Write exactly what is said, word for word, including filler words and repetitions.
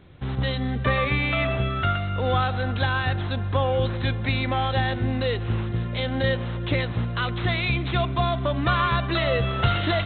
Wasn't life supposed to be more than this? In this kiss, I'll change your both for my bliss.